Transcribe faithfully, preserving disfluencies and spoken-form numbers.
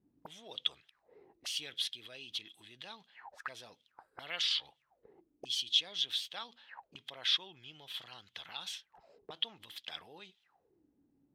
Вот он. Сербский воитель увидал, сказал «хорошо». И сейчас же встал и прошел мимо франта раз, потом во второй.